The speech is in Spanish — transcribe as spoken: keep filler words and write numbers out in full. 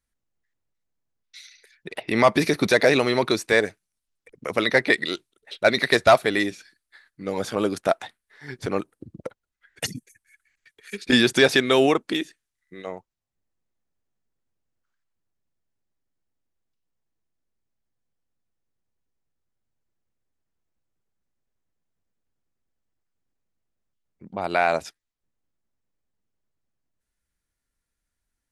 Y Mapi, es que escuché casi lo mismo que usted. Fue la única que, la única que estaba feliz. No, eso no le gusta. Eso no... Si yo estoy haciendo burpees, no. Baladas.